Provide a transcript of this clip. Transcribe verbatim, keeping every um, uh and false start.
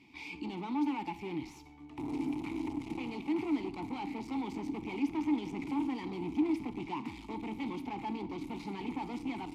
Y nos vamos de vacaciones. En el Centro Médico Azuaje somos especialistas en el sector de la medicina estética. Ofrecemos tratamientos personalizados y adaptados